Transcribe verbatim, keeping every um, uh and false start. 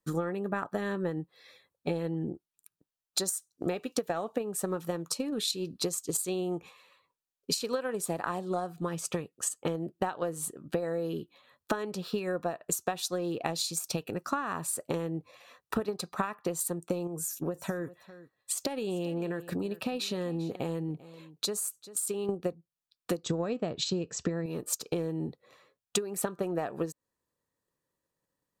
learning about them and, and just maybe developing some of them too. She just is seeing, she literally said, I love my strengths. And that was very fun to hear, but especially as she's taken a class and put into practice some things with her, with her studying, studying and her communication, her communication and, and just, just seeing the, the joy that she experienced in doing something that was